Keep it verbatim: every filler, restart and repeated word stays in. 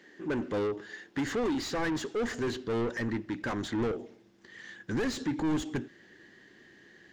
bill before he signs off this bill and it becomes law. This because